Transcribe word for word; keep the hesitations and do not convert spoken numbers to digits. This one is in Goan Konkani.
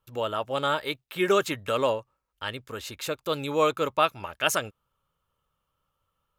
बॉलापोंदा एक किडो चिड्डलो आनी प्रशिक्षक तो निवळ करपाक म्हाका सांगतालो.